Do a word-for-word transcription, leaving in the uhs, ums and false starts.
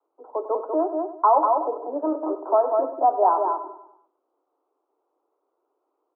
Produkte auch zu ihren und teuflisch erwerben.